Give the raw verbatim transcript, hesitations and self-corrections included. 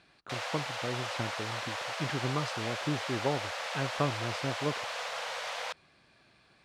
Confronted by his temper and beat into the muscle I proved revolver, I found myself looking.